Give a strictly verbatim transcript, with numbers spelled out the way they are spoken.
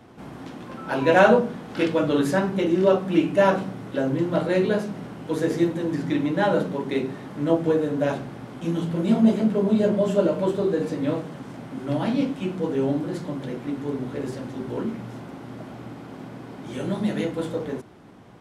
al grado que cuando les han querido aplicar las mismas reglas, pues se sienten discriminadas porque no pueden dar. Y nos ponía un ejemplo muy hermoso el apóstol del Señor: no hay equipo de hombres contra equipo de mujeres en fútbol. Y yo no me había puesto a pensar.